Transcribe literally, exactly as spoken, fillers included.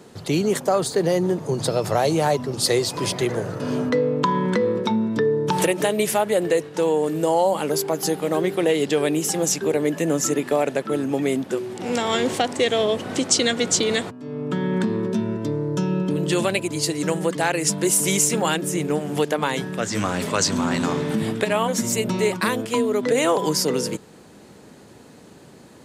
Die nicht aus den Händen unserer Freiheit und Selbstbestimmung. Trent'anni fa abbiamo detto no allo spazio economico, lei è giovanissima, sicuramente non si ricorda quel momento. No, infatti ero piccina piccina. Un giovane che dice di non votare spessissimo, anzi non vota mai. Quasi mai, quasi mai, no. Però si sente anche europeo o solo svizzero?